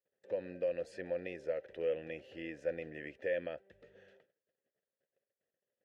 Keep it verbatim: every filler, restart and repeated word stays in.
Donosimo niz aktuelnih i zanimljivih tema.